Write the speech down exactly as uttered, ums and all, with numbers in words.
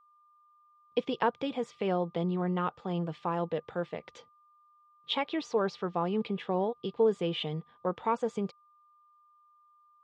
If the update has failed, then you are not playing the file bit perfect. Check your source for volume control, equalization, or processing